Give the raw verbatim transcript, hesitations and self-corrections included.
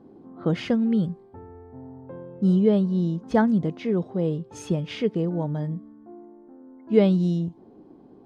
和生命。你愿意将你的智慧显示给我们，愿意